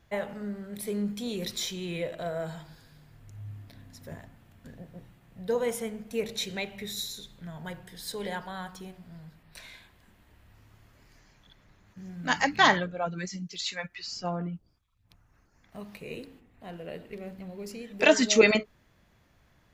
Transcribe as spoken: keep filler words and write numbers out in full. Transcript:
è, mm, sentirci, eh, aspetta, dove sentirci mai più, s- no, mai più soli e amati. Mm. Ma è Mm, bello però dove sentirci mai più soli. ok, allora riprendiamo così, Però se ci vuoi dove... mettere